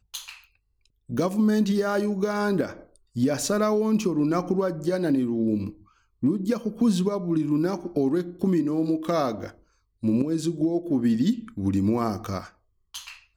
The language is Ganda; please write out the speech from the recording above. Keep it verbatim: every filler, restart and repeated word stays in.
Gavumenti ya Uganda yasalawo nti olunaku lwa jjana ne luwumu lujja kukuzibwa buli lunaku olw'ekkumi n'omukaaga mu mwezi gw'okubiri buli mwaka.